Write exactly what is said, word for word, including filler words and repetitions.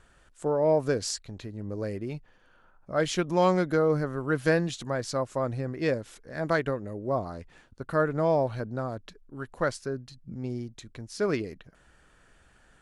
For all this, continued Milady, I should long ago have revenged myself on him if, and I don't know why, the Cardinal had not requested me to conciliate him.